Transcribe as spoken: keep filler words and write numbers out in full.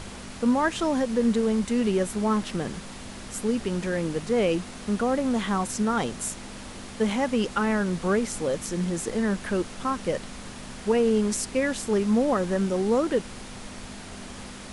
The marshal had been doing duty as watchman, sleeping during the day and guarding the house nights, the heavy iron bracelets in his inner coat pocket weighing scarcely more than the loaded